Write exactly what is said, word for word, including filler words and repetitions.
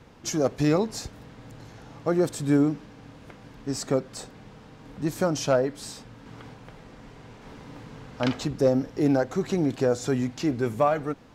should have peeled. All you have to do is cut different shapes and keep them in a cooking liquor so you keep the vibrant